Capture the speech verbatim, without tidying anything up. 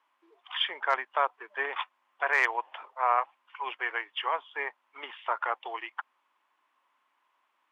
și în calitate de preot a slujbei religioase, misa catolică.